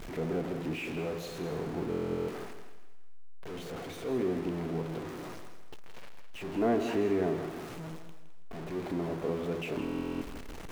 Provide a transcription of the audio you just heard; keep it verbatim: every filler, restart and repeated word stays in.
декабря две тысячи двадцать первого года. Рождества Христова, я Евгений Гортов. Очередная серия ответа на вопрос «Зачем?».